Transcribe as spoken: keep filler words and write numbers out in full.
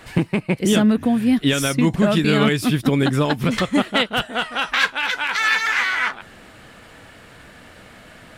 Et ça me convient. Il y en a beaucoup qui bien. devraient suivre ton exemple.